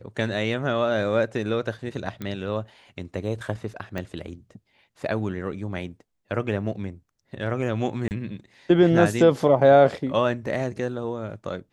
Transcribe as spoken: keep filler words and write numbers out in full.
وكان ايامها و- وقت اللي هو تخفيف الاحمال، اللي هو انت جاي تخفف احمال في العيد، في اول يوم عيد؟ يا راجل يا مؤمن، يا راجل يا مؤمن. سيب احنا الناس قاعدين. تفرح يا اخي. اه انت قاعد كده اللي هو طيب.